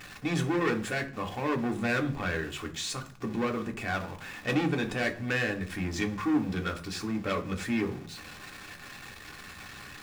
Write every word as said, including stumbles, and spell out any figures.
These were, in fact, the horrible vampires which sucked the blood of the cattle, and even attack man if he is imprudent enough to sleep out in the fields.